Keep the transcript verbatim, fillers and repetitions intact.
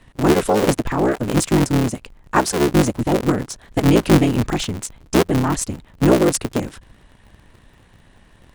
Wonderful is the power of instrumental music, absolute music without words, that may convey impressions, deep and lasting, no words could give.